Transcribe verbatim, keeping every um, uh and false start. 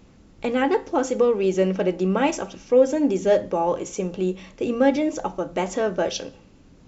Another plausible reason for the demise of the frozen dessert ball is simply the emergence of a better version